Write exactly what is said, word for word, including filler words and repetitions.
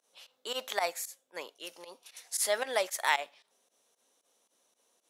eight likes नहीं eight नहीं seven likes आए